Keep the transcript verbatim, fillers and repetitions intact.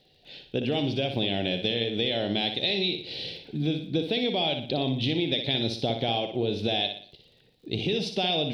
The drums definitely aren't it. They they are immaculate. And he, the the thing about um, Jimmy that kind of stuck out was that his style of